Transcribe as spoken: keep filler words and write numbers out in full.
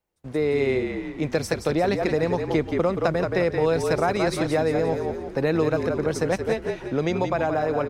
de intersectoriales que tenemos que prontamente poder cerrar, y eso ya debemos tenerlo durante el primer semestre. Lo mismo para la de igualdad.